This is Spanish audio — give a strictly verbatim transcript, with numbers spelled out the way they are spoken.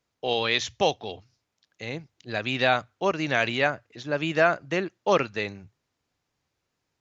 o es poco. ¿eh? La vida ordinaria es la vida del orden.